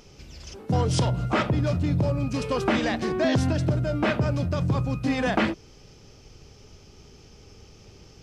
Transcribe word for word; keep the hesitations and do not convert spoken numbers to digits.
Apri gli occhi con un giusto stile, destra esterna e merda non ti fa fottire.